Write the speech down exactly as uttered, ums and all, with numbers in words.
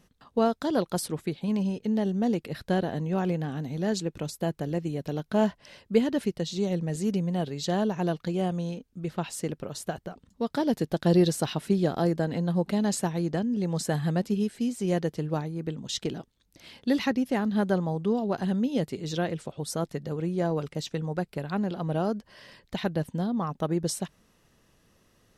وقال القصر في حينه إن الملك اختار أن يعلن عن علاج البروستاتا الذي يتلقاه بهدف تشجيع المزيد من الرجال على القيام بفحص البروستاتا. وقالت التقارير الصحفية أيضا إنه كان سعيدا لمساهمته في زيادة الوعي بالمشكلة. للحديث عن هذا الموضوع وأهمية إجراء الفحوصات الدورية والكشف المبكر عن الأمراض تحدثنا مع طبيب الصحة